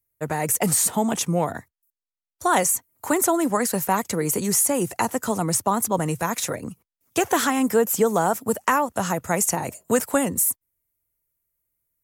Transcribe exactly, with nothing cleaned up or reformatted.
bags, and so much more. Plus, Quince only works with factories that use safe, ethical, and responsible manufacturing. Get the high-end goods you'll love without the high price tag with Quince.